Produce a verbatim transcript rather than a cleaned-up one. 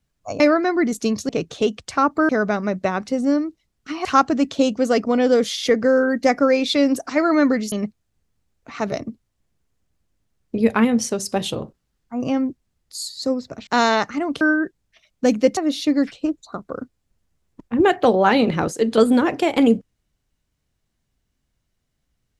I remember distinctly like a cake topper care about my baptism. I, top of the cake was like one of those sugar decorations. I remember just in heaven. You, I am so special. I am so special. Uh, I don't care. Like the type of sugar cake topper. I'm at the Lion House. It does not get any